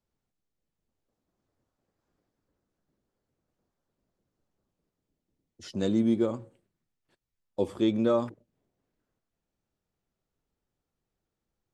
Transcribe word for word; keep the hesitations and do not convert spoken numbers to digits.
Schnelllebiger, aufregender,